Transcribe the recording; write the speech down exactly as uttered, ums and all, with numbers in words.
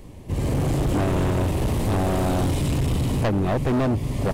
à, à, Phần ở Tây Ninh